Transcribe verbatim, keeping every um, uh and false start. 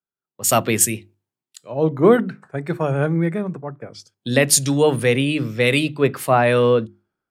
What's up, A C? All good. Thank you for having me again on the podcast. Let's do a very, very quick fire